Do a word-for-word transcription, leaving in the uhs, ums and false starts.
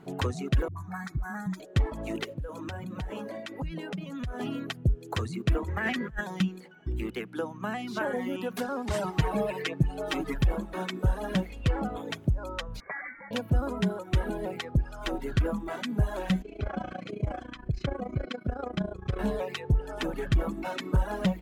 Cause you blow my mind, you they blow my mind. Will you be mine? Cause you blow my mind, you they blow my mind. Sure, you they blow my mind, you they blow my mind. You blow my mind, you they blow my mind. Sure, you they blow my mind, you they blow my mind.